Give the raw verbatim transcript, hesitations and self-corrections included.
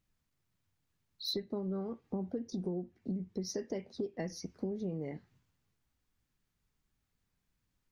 Cependant, en petits groupes, il peut s'attaquer à ses congénères.